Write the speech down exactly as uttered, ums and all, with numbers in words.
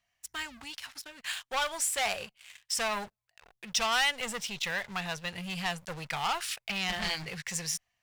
My week. How was my week? Well, I will say, so John is a teacher, my husband, and he has the week off, and because mm-hmm. it, it was